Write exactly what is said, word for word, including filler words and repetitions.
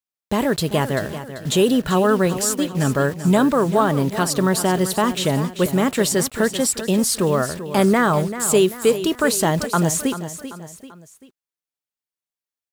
Better together. J D Power ranks Sleep Number number one in customer satisfaction with mattresses purchased in-store. And now, save fifty percent on the Sleep